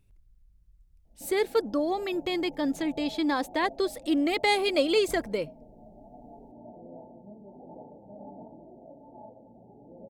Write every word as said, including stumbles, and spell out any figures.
सिर्फ दो मिंटें दे कंसल्टेशन आस्तै तुस इन्ने पैहे नेईं लेई सकदे!